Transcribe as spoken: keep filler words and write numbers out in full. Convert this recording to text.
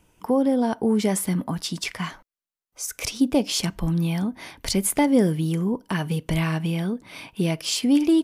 kulila úžasem očička. Skřítek šapoměl představil vílu a vyprávěl, jak švihlík